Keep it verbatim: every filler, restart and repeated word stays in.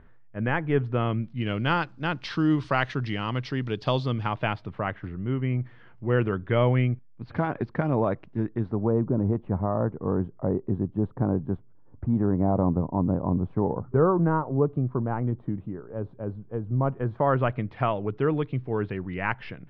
And that gives them, you know, not not true fracture geometry, but it tells them how fast the fractures are moving, where they're going. It's kind of, it's kind of like, is the wave going to hit you hard, or is, or is it just kind of just petering out on the on the on the shore? They're not looking for magnitude here, as as as much as far as I can tell. What they're looking for is a reaction.